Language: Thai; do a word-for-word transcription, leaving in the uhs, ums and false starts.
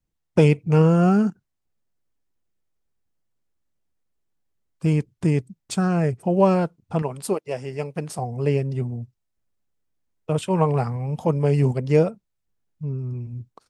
ติดนะติดติดใช่เพราะว่าถนนส่วนใหญ่ยังเป็นสองเลนอยู่แล้วช่วงหลังๆคนมาอยู่กันเยอะอืม